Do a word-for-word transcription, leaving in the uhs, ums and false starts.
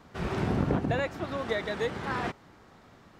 Under expose हो गया क्या? देख